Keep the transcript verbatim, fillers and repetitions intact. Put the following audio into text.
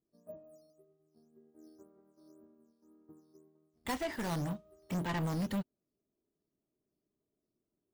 Κάθε χρόνο, την παραμονή των